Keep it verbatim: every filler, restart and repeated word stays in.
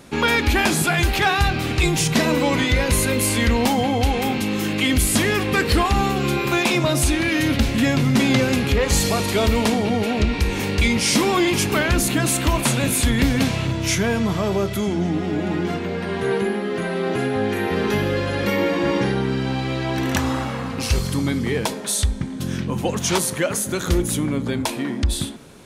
მე ქენსენკან ինչքան որ ես եմ սիրում իմ սիրտը քոնն է իմասիր եւ միայն քեզ պատկանում ինչու ինչպես քեզ կորցրեցի չեմ հավատում Շփթում եմ ես որ չզգաս տխրությունը դեմքիս